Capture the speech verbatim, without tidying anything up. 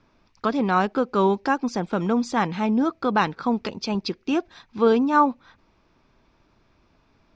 Có thể nói cơ cấu các sản phẩm nông sản hai nước cơ bản không cạnh tranh trực tiếp với nhau.